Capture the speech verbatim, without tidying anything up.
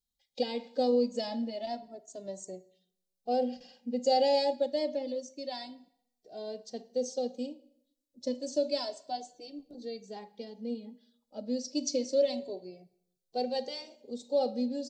CLAT का वो exam दे रहा है बहुत समय से। और बेचारा यार पता है पहले उसकी रैंक छत्तीस सौ थी, छत्तीस सौ के आसपास थी, मुझे एग्जैक्ट याद नहीं है। अभी उसकी छह सौ रैंक हो गई है। पर पता है उसको अभी भी